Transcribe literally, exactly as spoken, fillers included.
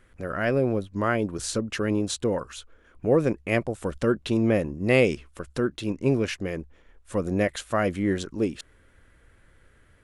Their island was mined with subterranean stores, more than ample for thirteen men, nay, for thirteen Englishmen, for the next five years at least.